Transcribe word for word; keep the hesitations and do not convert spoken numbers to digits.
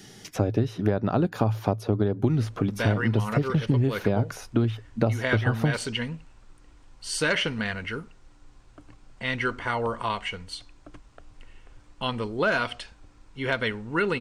Gleichzeitig werden alle Kraftfahrzeuge der Bundespolizei und des Technischen Hilfswerks durch das Beschaffungs- Session Manager and your power options. On the left, you have a really